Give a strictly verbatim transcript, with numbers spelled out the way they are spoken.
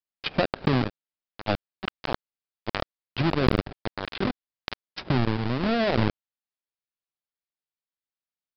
chaque semaine à durée de formation, c'est énorme.